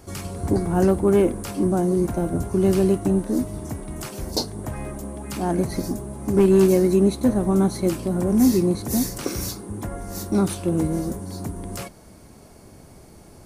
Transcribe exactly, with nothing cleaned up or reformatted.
খুব ভালো করে বাঁধে দিতে হবে, খুলে গেলে কিন্তু তাহলে বেরিয়ে যাবে জিনিসটা, তখন আর সেদ্ধ হবে না, জিনিসটা নষ্ট হয়ে যাবে।